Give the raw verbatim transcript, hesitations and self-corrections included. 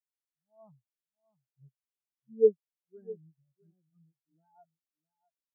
Oh, oh, dear friend, on this last